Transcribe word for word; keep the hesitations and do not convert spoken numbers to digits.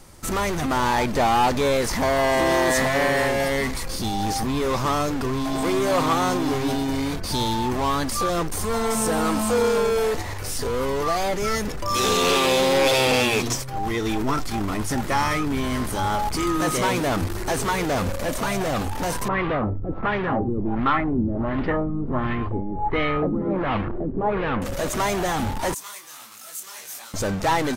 My dog is hurt. He's hurt. He's real hungry. Real hungry. He wants some food. Some food. So let him eat. Really want to mine some diamonds up today. Let's mine them. Let's mine them. Let's mine them. Let's mine them. Let's mine them. We'll be mining them until my his day. Let's mine them. Let's mine them. Let's mine them. Let's mine them. Let's mine them. Some diamonds.